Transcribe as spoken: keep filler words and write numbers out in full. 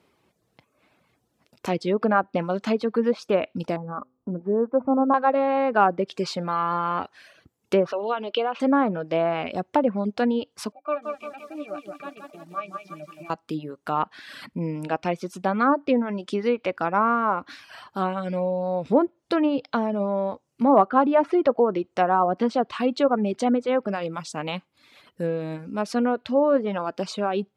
体調良くなってまた体調崩してみたいな、もうずっとその流れができてしまってそこが抜け出せないので、やっぱり本当にそこから抜け出すにはいかにこう毎日のケアっていうか、うん、が大切だなっていうのに気づいてから、あの本当にあのまあ分かりやすいところで言ったら、私は体調がめちゃめちゃ良くなりましたね。うんまあ、その当時の私はい